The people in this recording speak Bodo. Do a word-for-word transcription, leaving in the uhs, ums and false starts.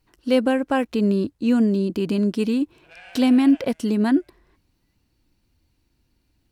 लेबर पार्टीनि इयुननि दैदेनगिरि क्लेमेन्ट एटलीमोन।